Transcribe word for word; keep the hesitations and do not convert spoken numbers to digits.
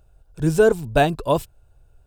reserve bank of